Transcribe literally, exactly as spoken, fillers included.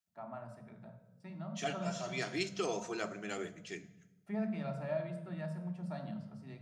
cámara secreta. Sí, ¿no? ¿Ya las habías visto o fue la primera vez, Michelle? Fíjate que las había visto ya hace muchos años, así de